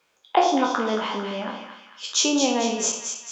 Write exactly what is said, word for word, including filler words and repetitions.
Ad k-neqqen lḥenni, keččini, a yis.